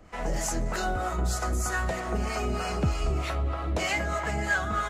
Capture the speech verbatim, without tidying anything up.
There's a ghost inside me. It'll be long.